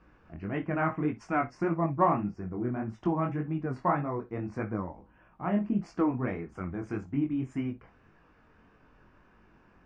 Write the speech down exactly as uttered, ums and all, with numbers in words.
A Jamaican athlete snatched silver and bronze in the women's two hundred meters final in Seville. I am Keith Stonegraves, and this is B B C